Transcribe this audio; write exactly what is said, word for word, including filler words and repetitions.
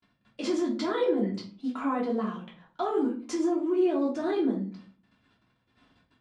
"It is a diamond!" he cried aloud. "Oh, 'tis a real diamond!"